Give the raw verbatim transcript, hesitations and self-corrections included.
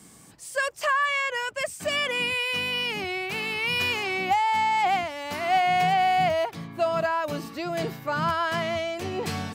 So tired of the city, yeah. Thought I was doing fine.